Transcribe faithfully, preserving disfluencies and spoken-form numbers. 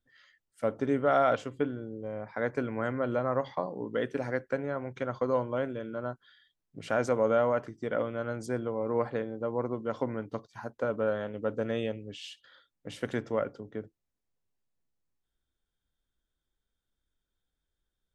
فابتدي بقى اشوف الحاجات المهمة اللي انا اروحها، وبقية الحاجات التانية ممكن اخدها اونلاين، لان انا مش عايز ابقى اضيع وقت كتير اوي ان انا انزل واروح، لان ده برضو بياخد من طاقتي حتى ب... يعني بدنيا، مش مش فكرة وقت وكده.